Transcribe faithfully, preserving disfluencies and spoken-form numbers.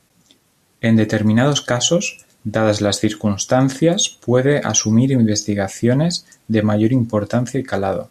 En determinados casos, dadas las circunstancias, puede asumir investigaciones de mayor importancia y calado.